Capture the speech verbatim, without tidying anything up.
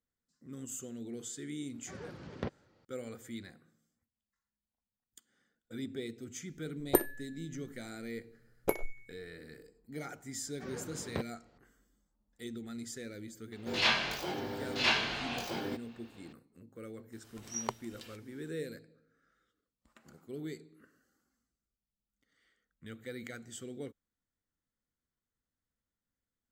non sono grosse vincite, però alla fine, ripeto, ci permette di giocare eh, gratis questa sera e domani sera, visto che noi giochiamo pochino, pochino, pochino. Ancora qualche scontrino qui da farvi vedere. Eccolo qui. Ne ho caricati solo qualcosa.